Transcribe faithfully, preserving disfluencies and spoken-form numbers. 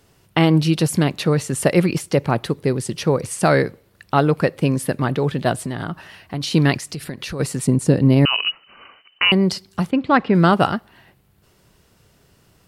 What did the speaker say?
And you just make choices. So every step I took, there was a choice. So I look at things that my daughter does now, and she makes different choices in certain areas. And I think, like your mother,